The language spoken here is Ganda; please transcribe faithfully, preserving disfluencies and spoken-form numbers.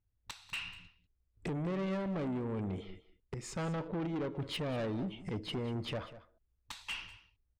Emmere y'amayuuni esaana kuliira ku caayi ekyenkya.